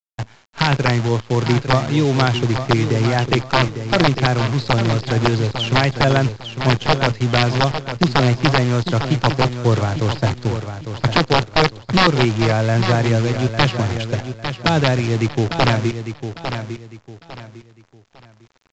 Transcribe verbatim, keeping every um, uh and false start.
Hátrányból fordítva jó második félidei játékkal harminchárom huszonnyolcra győzött Svájc ellen, majd csapathibázva huszonegy tizennyolcra kikapott Horvátországtól. A csoportot Norvégia ellen zárja az együttes ma este. Bádári Ildikó korábbi